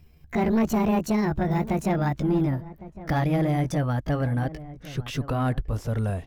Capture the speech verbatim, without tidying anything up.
कर्मचाऱ्याच्या अपघाताच्या बातमीनं कार्यालयाच्या वातावरणात शुकशुकाट पसरलाय.